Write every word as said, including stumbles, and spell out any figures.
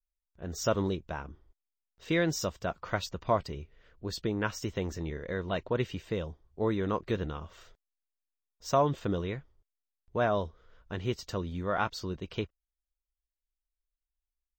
And suddenly, bam. Fear and self-doubt crash the party, whispering nasty things in your ear like, what if you fail, or you're not good enough? Sound familiar? Well, I'm here to tell you you are absolutely capable.